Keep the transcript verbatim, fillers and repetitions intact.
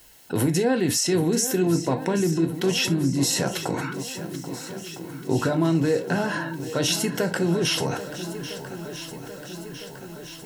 В идеале все выстрелы попали бы точно в десятку. У команды А почти так и вышло.